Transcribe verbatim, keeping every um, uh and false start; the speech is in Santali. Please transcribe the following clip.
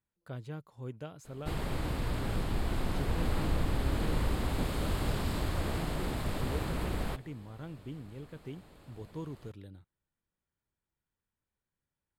ᱠᱟᱡᱟᱠ ᱦᱚᱭᱫᱟᱜ ᱥᱟᱞᱟᱜ ᱟᱹᱰᱤ ᱢᱟᱨᱟᱝ ᱵᱤᱧ ᱧᱮᱞ ᱠᱟᱛᱮᱧ ᱵᱚᱛᱚᱨ ᱩᱛᱟᱹᱨ ᱞᱮᱱᱟ ᱾